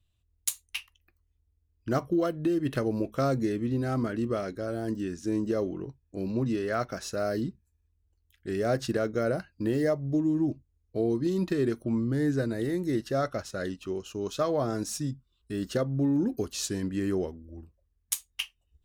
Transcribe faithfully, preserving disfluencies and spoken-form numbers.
Nakuwadde ebitabo mukaaga ebirina amaliba aga langi ez'enjawulo omuli ey'akasaayi, eya kiragala n'eya bbululu obinteere ku mmeeza naye ng'ekyakasaayi ky'osoosa wansi, ekya bbululu okisembyeyo waggulu.